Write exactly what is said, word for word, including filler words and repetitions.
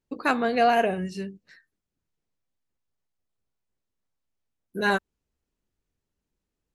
com a manga laranja. Não,